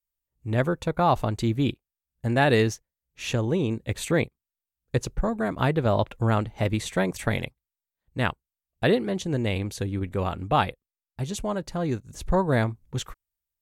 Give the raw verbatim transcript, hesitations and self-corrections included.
never took off on T V, and that is Chalene Extreme. It's a program I developed around heavy strength training. Now, I didn't mention the name so you would go out and buy it. I just want to tell you that this program was